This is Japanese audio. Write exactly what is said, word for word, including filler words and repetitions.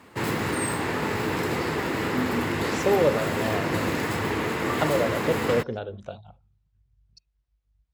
そうだよね。カメラがちょっと良くなるみたいな。